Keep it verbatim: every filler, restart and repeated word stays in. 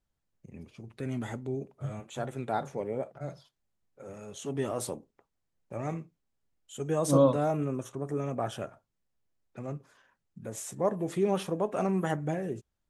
يعني مشروب تاني بحبه، آه مش عارف انت عارفه ولا لأ. آه صوبيا قصب. تمام. صوبيا قصب اه. ده من المشروبات اللي انا بعشقها. تمام. بس برضه في مشروبات انا ما بحبهاش.